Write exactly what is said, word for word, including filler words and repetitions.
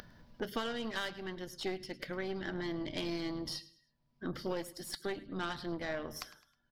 The following argument is due to Karim Amin and employs discrete martingales.